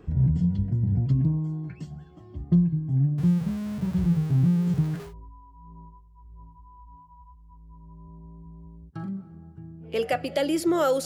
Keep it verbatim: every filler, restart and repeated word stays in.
El capitalismo ha usado